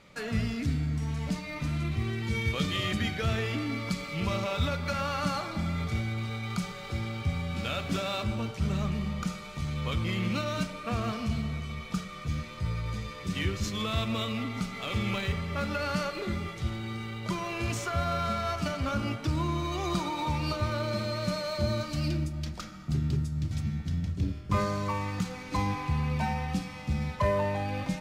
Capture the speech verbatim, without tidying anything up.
Pag-ibig ay mahalaga na dapat lang pag-ingatan. Diyos lamang ang may alam kung saan ang hantungan.